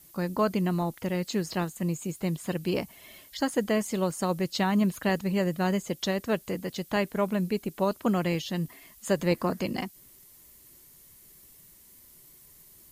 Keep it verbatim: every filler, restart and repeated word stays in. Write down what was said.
koje godinama opterećuju zdravstveni sistem Srbije. Šta se desilo sa obećanjem s kraja dve hiljade dvadeset četvrte da će taj problem biti potpuno rešen za dve godine?